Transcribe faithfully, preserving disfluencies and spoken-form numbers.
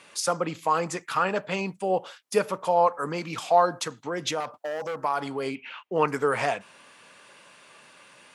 somebody finds it kind of painful, difficult, or maybe hard to bridge up all their body weight onto their head.